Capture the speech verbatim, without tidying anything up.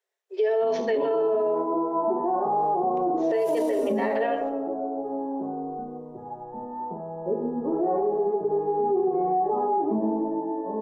Yo solo sé que terminaron.